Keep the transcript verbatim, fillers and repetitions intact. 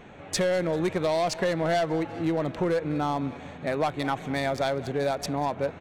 turn or lick of the ice cream or however you want to put it, and um, yeah, lucky enough for me I was able to do that tonight. But